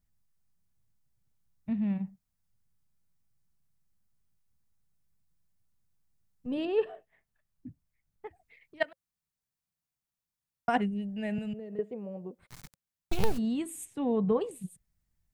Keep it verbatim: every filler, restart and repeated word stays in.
Mm-hmm. Me? Já não faz, né, n- nesse mundo. Que isso? Dois?